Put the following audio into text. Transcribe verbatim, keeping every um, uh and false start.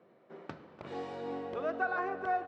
¿Dónde está la gente del